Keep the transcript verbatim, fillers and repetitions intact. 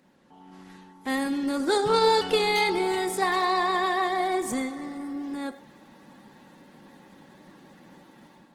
And the look in his eyes